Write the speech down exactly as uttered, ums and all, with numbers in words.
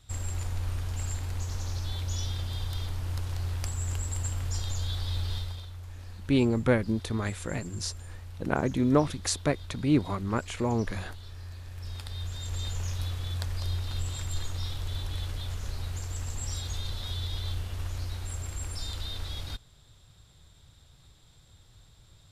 being a burden to my friends, and I do not expect to be one much longer.